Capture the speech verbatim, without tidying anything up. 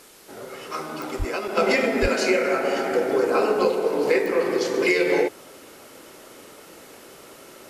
Anda que te anda bien de la sierra, como heraldos con cetros de su pliego.